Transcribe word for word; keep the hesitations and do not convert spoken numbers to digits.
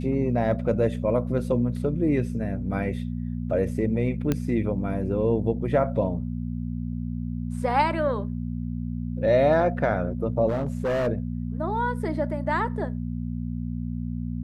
gente, na época da escola, conversou muito sobre isso, né? Mas parecia meio impossível, mas eu vou pro Japão. Sério? É, cara, tô falando sério. Nossa, já tem data?